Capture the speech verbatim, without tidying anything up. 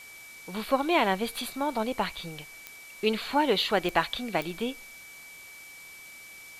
Vous formez à l'investissement dans les parkings. Une fois le choix des parkings validé,